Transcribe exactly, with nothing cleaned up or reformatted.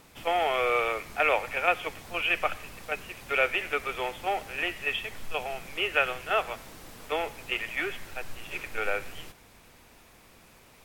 Euh, alors, grâce au projet participatif de la ville de Besançon, les échecs seront mis à l'honneur dans des lieux stratégiques de la ville.